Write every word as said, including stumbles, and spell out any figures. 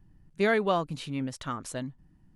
Very well, continued Miss Thompson.